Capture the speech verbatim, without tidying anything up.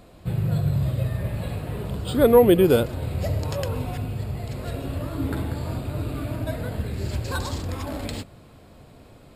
She doesn't normally do that.